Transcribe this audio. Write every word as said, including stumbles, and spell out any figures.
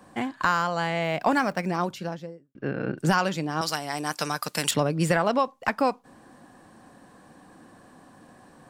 ale ona ma tak naučila, že e, záleží naozaj aj na tom, ako ten človek vyzerá, lebo ako